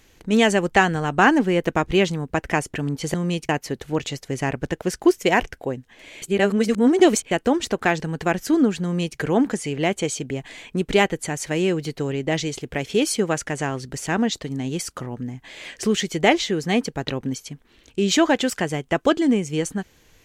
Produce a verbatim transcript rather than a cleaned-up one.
Меня зовут Анна Лобанова, и это по-прежнему подкаст про монетизацию, медитацию, творчество и заработок в искусстве «Арткоин». Здесь мы говорим о том, что каждому творцу нужно уметь громко заявлять о себе, не прятаться от своей аудитории, даже если профессия у вас, казалось бы, самая что ни на есть скромная. Слушайте дальше и узнаете подробности. И еще хочу сказать, доподлинно известно,